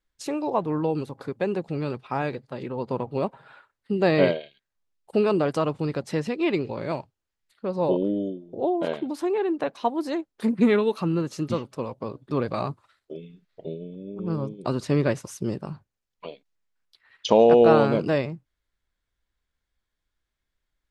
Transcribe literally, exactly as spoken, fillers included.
친구가 놀러 오면서 그 밴드 공연을 봐야겠다 이러더라고요. 근데 예. 공연 날짜를 보니까 제 생일인 거예요. 그래서 오. 어, 예. 뭐 생일인데 가보지? 이러고 갔는데 진짜 좋더라고요, 노래가. 오. 그래서 오. 아주 재미가 있었습니다. 예. 약간, 저는 네.